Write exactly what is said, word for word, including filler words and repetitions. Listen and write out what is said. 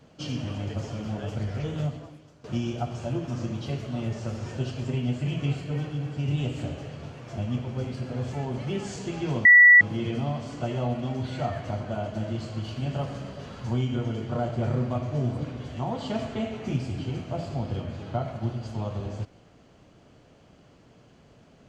по своему напряжению и абсолютно замечательные с, с точки зрения зрительского интереса. Не побоюсь этого слова, весь стадион Верено стоял на ушах, когда на десять тысяч метров выигрывали братья Рыбаковы. Но вот сейчас пять тысяч, и посмотрим, как будет складываться.